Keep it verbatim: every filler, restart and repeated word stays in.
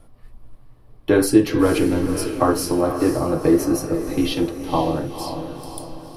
Dosage regimens are selected on the basis of patient tolerance.